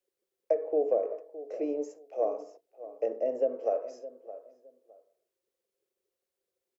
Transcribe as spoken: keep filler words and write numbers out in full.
Ecovite Cleans Plus and Enzyme Plus.